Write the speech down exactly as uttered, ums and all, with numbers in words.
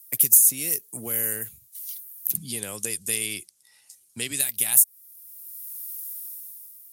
I could see it where, you know, they, they, maybe that gas